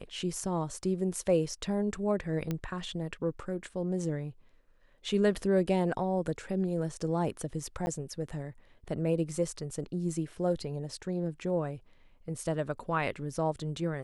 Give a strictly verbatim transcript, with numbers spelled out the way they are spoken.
She saw Stephen's face turn toward her in passionate, reproachful misery. She lived through again all the tremulous delights of his presence with her that made existence an easy floating in a stream of joy, instead of a quiet, resolved endurance